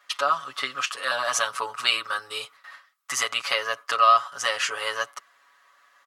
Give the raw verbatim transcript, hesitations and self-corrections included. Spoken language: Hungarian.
úgyhogy most ezen fogunk végigmenni tizedik helyezettől az első helyezett.